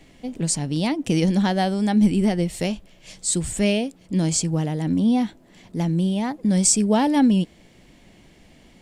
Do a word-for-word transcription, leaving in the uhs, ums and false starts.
¿Lo sabían? Que Dios nos ha dado una medida de fe. Su fe no es igual a la mía. La mía no es igual a mi